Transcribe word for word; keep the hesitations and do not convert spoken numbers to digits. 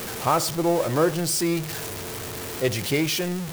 hospital, emergency, education,